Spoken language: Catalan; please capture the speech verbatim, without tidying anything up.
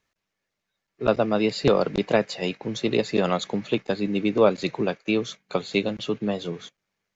La de mediació, arbitratge i conciliació en els conflictes individuals i col·lectius que els siguen sotmesos.